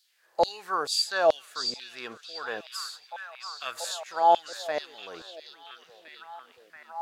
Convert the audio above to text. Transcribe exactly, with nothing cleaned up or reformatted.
oversell for you the importance of strong family.